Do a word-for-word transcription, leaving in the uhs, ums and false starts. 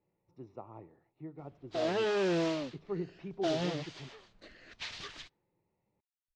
desire. Hear God's desire. It's for his people to worship him.